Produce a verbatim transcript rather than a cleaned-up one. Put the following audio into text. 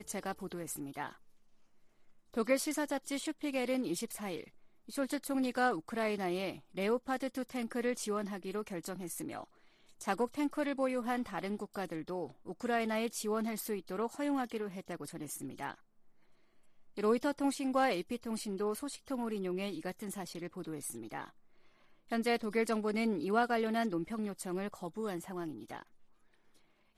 제가 보도했습니다. 독일 시사 잡지 슈피겔은 이십사일 숄츠 총리가 우크라이나에 레오파드 투 탱크를 지원하기로 결정했으며 자국 탱크를 보유한 다른 국가들도 우크라이나에 지원할 수 있도록 허용하기로 했다고 전했습니다. 로이터 통신과 에이피통신도 소식통을 인용해 이 같은 사실을 보도했습니다. 현재 독일 정부는 이와 관련한 논평 요청을 거부한 상황입니다.